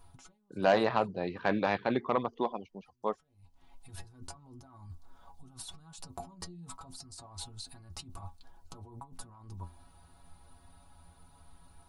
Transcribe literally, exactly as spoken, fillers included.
لاي حد هيخلي هيخلي القناه مفتوحه مش مشفره. If it had tumbled down, would have smashed a quantity of cups and saucers and a teapot that were grouped around the bowl.